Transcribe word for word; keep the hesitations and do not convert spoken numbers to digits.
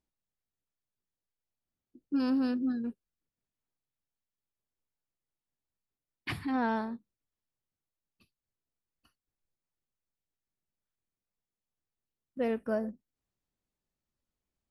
हम्म हम्म हम्म। हाँ। बिल्कुल।